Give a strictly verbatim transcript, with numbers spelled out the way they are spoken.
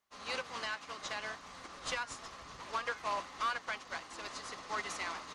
Beautiful natural cheddar, just wonderful on a French bread. So it's just a gorgeous sandwich.